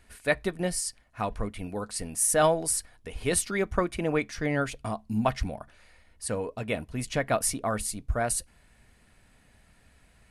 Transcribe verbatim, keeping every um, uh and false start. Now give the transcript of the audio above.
effectiveness, how protein works in cells, the history of protein and weight trainers, uh, much more. So again, please check out C R C Press.